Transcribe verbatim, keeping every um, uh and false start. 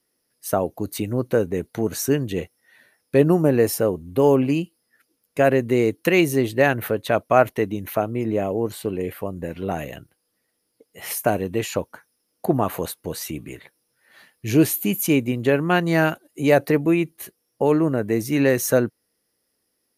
sau cuținută de pur sânge, pe numele său Dolly, care de treizeci de ani făcea parte din familia Ursulei von der Leyen. Stare de șoc. Cum a fost posibil? Justiției din Germania i-a trebuit o lună de zile să-l